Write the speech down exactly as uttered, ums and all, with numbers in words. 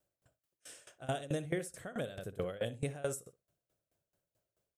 Uh, and then here's Kermit at the door, and he has